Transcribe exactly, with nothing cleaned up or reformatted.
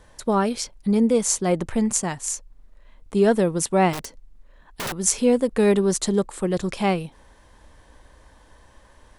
white, and in this lay the princess. The other was red. It was here that Gerda was to look for little Kay.